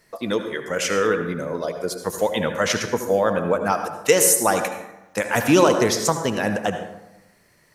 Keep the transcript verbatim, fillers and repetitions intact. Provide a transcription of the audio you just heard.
you know, peer pressure and, you know, like this, perform, you know, pressure to perform and whatnot. But this, like, there, I feel like there's something, a, a